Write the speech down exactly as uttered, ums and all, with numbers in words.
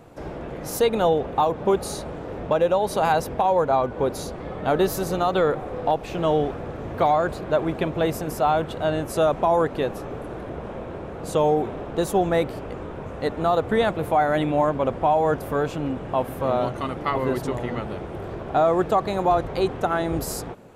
signal outputs, but it also has powered outputs. Now this is another optional card that we can place inside, and it's a power kit. So this will make it not a preamplifier anymore, but a powered version of uh, what kind of power of are we talking model. about then? Uh, we're talking about eight times